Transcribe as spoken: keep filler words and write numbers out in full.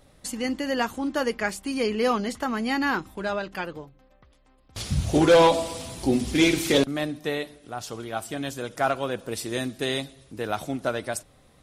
El presidente de la Junta de Castilla y León esta mañana juraba el cargo. Juro cumplir fielmente las obligaciones del cargo de presidente de la Junta de Castilla.